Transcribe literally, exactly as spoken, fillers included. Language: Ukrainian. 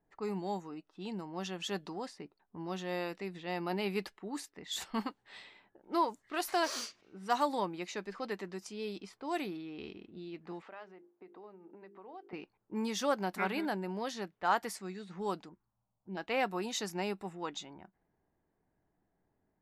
Такою мовою, ті, ну, може, вже досить, може, ти вже мене відпустиш. Ну, просто загалом, якщо підходити до цієї історії і до фрази «Пітон не проти», ні жодна тварина не може дати свою згоду на те або інше з нею поводження.